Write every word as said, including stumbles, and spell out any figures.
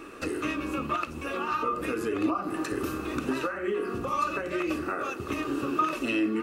because they wanted to. It's right here. It's right here in her. And